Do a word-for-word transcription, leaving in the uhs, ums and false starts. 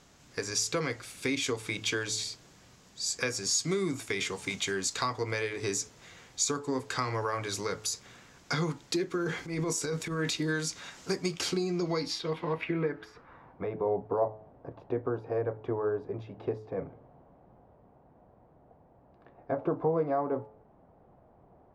as his stomach facial features, as his smooth facial features complemented his circle of cum around his lips. "Oh, Dipper," Mabel said through her tears, "let me clean the white stuff off your lips." Mabel brought Dipper's head up to hers, and she kissed him. After pulling out of